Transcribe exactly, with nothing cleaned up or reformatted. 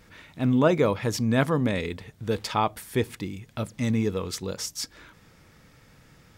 And LEGO has never made the top fifty of any of those lists.